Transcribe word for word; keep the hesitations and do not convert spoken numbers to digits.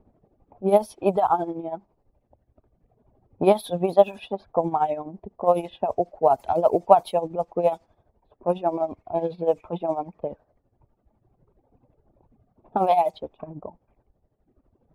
Jest idealnie. Jest, widzę, że wszystko mają, tylko jeszcze układ, ale układ się odblokuje z poziomem, z poziomem tych. No wiecie czego.